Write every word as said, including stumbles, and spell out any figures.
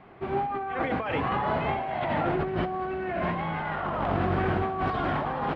Everybody.